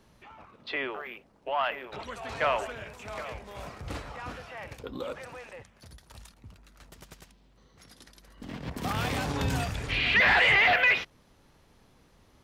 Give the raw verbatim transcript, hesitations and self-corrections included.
two, one, go. Good luck. Shit, it hit me!